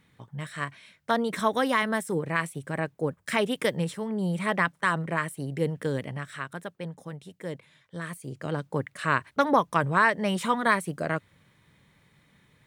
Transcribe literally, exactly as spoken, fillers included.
นะคะตอนนี้เขาก็ย้ายมาสู่ราศีกรกฎใครที่เกิดในช่วงนี้ถ้านับตามราศีเดือนเกิดนะคะก็จะเป็นคนที่เกิดราศีกรกฎค่ะต้องบอกก่อนว่าในช่องราศีกรกฎ